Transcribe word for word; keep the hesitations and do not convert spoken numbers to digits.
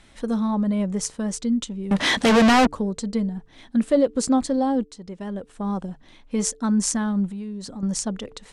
for the harmony of this first interview, they were now called to dinner, and Philip was not allowed to develop farther his unsound views on the subject of